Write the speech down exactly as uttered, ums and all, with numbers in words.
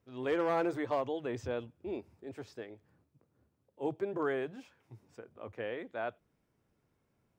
later on as we huddled, they said, hmm, interesting. Open bridge. I said, okay, that